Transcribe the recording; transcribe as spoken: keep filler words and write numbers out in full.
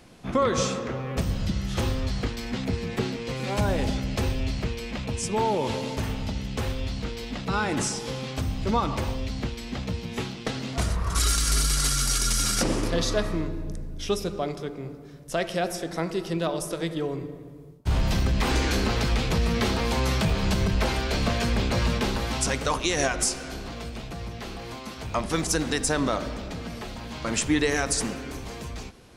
Push. drei, zwei, eins. Come on. Hey Steffen, Schluss mit Bankdrücken. Zeig Herz für kranke Kinder aus der Region. Zeigt auch ihr Herz. Am fünfzehnten Dezember beim Spiel der Herzen.